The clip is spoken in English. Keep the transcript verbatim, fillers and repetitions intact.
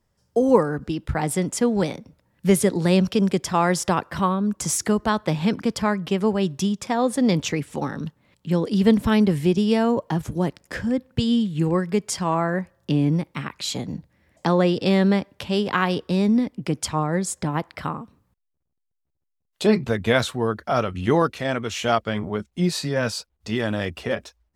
or be present to win. Visit lamkin guitars dot com to scope out the hemp guitar giveaway details and entry form. You'll even find a video of what could be your guitar in action. L A M K I N guitars dot com. Take the guesswork out of your cannabis shopping with E C S D N A Kit.